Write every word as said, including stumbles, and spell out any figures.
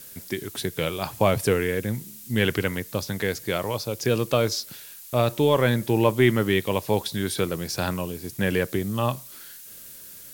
yksiköllä viisisataakolmekymmentäkahdeksan mielipidemittausten keskiarvossa. Et sieltä taisi äh, tuorein tulla viime viikolla Fox Newsilta, missä hän oli siis neljä pinnaa